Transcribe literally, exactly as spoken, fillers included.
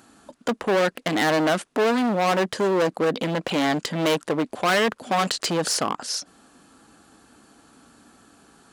the pork and add enough boiling water to the liquid in the pan to make the required quantity of sauce.